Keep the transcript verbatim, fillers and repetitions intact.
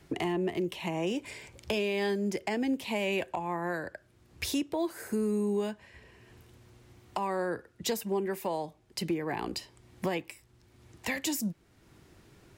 M and K. And M and K are people who are just wonderful to be around. Like, they're just